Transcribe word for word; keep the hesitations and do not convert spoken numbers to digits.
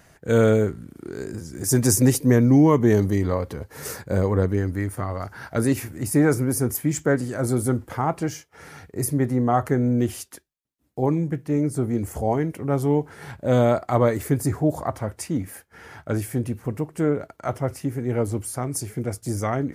äh, sind es nicht mehr nur B M W-Leute äh, oder B M W-Fahrer. Also ich, ich sehe das ein bisschen zwiespältig. Also sympathisch ist mir die Marke nicht unbedingt, so wie ein Freund oder so, äh, aber ich finde sie hoch attraktiv. Also ich finde die Produkte attraktiv in ihrer Substanz. Ich finde das Design